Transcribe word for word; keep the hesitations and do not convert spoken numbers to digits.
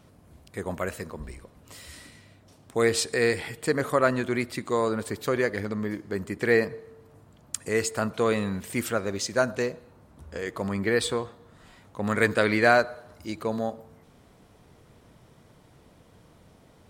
que comparecen conmigo. Pues eh, este mejor año turístico de nuestra historia, que es el dos mil veintitrés, es tanto en cifras de visitantes, eh, como ingresos, como en rentabilidad y como